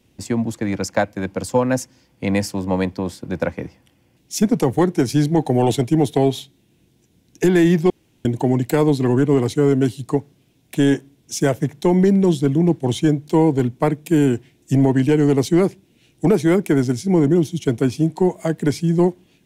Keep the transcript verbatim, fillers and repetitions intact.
Búsqueda y rescate de personas en estos momentos de tragedia. Siente tan fuerte el sismo como lo sentimos todos. He leído en comunicados del gobierno de la Ciudad de México que se afectó menos del uno por ciento del parque inmobiliario de la ciudad. Una ciudad que desde el sismo de mil novecientos ochenta y cinco ha crecido